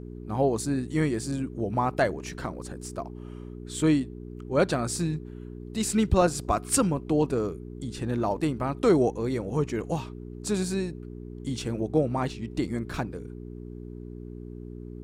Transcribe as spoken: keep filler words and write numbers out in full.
然后我是因为也是我妈带我去看，我才知道。所以我要讲的是 ，Disney Plus 把这么多的以前的老电影，把它对我而言，我会觉得哇，这就是以前我跟我妈一起去电影院看的